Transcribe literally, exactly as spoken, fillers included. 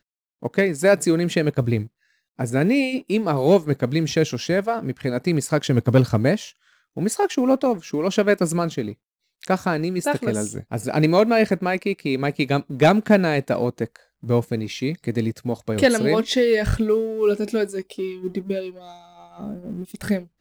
אוקיי? זה הציונים שהם מקבלים. אז אני, אם הרוב מקבלים שש או שבע, מבחינתי משחק שמקבל חמש, הוא משחק שהוא לא טוב, שהוא לא שווה את הזמן שלי. ככה אני מסתכל על זה. אז אני מאוד מעריך את מייקי, כי מייקי גם, גם קנה את העותק באופן אישי, כדי לתמוך ביוצרים. כן, למרות שיכלו לתת לו את זה, כי הוא דיבר עם המפתחים.